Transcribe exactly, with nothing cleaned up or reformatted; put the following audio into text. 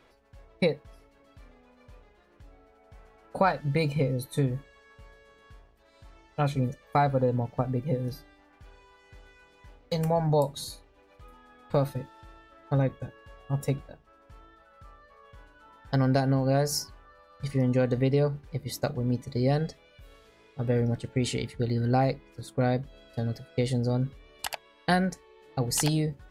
hits. Quite big hitters too. Actually, five of them are quite big hitters. In one box. Perfect. I like that. I'll take that. And on that note, guys, if you enjoyed the video, if you stuck with me to the end, I very much appreciate if you could leave a like, subscribe, turn notifications on, and I will see you